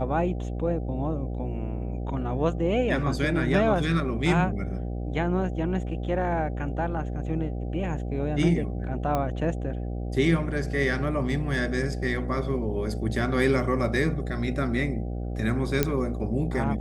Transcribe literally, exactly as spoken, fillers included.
Vibes pues con, con, con la voz de ella. Ya no suena, ya nuevas. no suena lo mismo, ah, ¿verdad? Ya no, es, ya no es que quiera cantar las canciones viejas que obviamente sí, cantaba Chester. Sí, hombre, es que ya no es lo mismo, y hay veces que yo paso escuchando ahí las rolas de él, porque a mí también tenemos eso en común, que ah, a mí